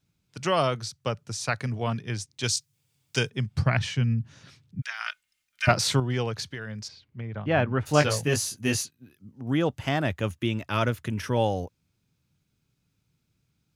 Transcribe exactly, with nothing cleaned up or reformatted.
the drugs, but the second one is just the impression that that surreal experience made on yeah, him. It reflects so, this this real panic of being out of control.